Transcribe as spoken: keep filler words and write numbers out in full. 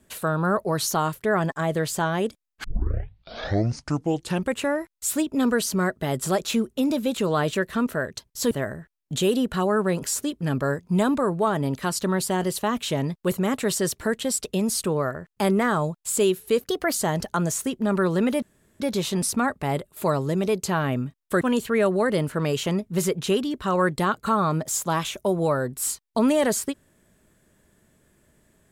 Firmer or softer on either side? Comfortable temperature? Sleep Number Smart Beds let you individualize your comfort. So there. J D Power ranks Sleep Number number one in customer satisfaction with mattresses purchased in-store. And now, save fifty percent on the Sleep Number Limited Edition Smart Bed for a limited time. For twenty-three award information, visit j d power dot com slash awards. Only at a Sleep